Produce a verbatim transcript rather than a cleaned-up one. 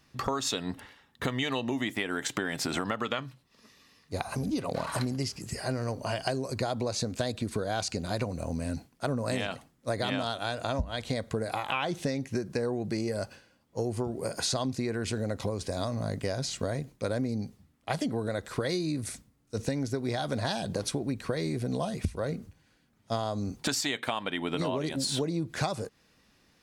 person communal movie theater experiences. Remember them? Yeah, I mean, you don't want, I mean, these, I don't know. I, I, God bless him. Thank you for asking. I don't know, man. I don't know anything. Yeah. Like, I'm yeah. not, I, I don't, I can't predict. I, I think that there will be a over, uh, some theaters are going to close down, I guess, right? But I mean, I think we're going to crave the things that we haven't had. That's what we crave in life, right? Um, to see a comedy with an you know, audience. What do, you, what do you covet?